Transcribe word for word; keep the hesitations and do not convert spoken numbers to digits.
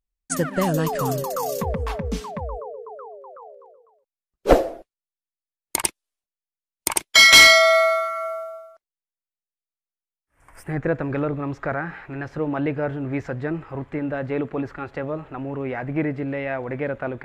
the bell icon. ಸ್ನೇಹಿತರೆ ತಮಗೆಲ್ಲರಿಗೂ ನಮಸ್ಕಾರ. ನನ್ನ ಹೆಸರು ಮಲ್ಲಿಕಾರ್ಜುನ್ ವಿ ಸಜ್ಜನ್, ವೃತ್ತಿಯಿಂದ ಜೈಲು ಪೊಲೀಸ್ ಕಾನ್ಸ್ಟೇಬಲ್. ನಮ್ಮೂರು ಯಾದಗಿರಿ ಜಿಲ್ಲೆಯ ವಡಗೇರ ತಾಲೂಕು